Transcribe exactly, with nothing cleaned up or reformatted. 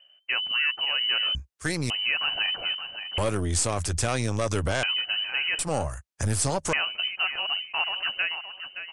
Premium. Buttery soft Italian leather bag. More. And it's all pro